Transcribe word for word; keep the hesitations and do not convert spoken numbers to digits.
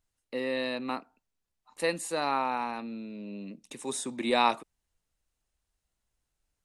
Eh, ma senza mm, che fosse ubriaco.